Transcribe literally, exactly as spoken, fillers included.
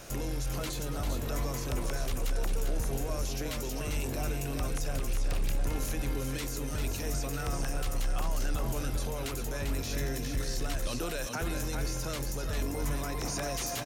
Blues punching, I'm a dunk off in the valley. Wolf of Wall Street, but we ain't gotta do no tally. Blue fifty, but make two hundred K, so now I'm happy. I don't end up on a tour with a bag next year, you can slack. Don't do that. How these niggas tough, but they moving like they sassy.